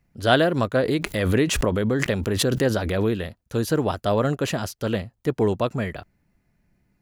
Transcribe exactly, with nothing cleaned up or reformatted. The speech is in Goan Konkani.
जाल्यार म्हाका एक ऍव्हरेज प्रॉबॅबल टॅम्परेचर त्या जाग्यावयलें, थंयसर वातावरण कशें आसतलें, तें पळोवपाक मेळटा.